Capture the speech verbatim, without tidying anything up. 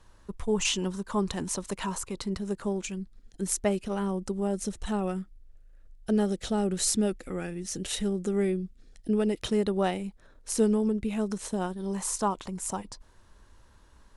a portion of the contents of the casket into the cauldron, and spake aloud the words of power. Another cloud of smoke arose and filled the room, and when it cleared away, Sir Norman beheld a third and less startling sight.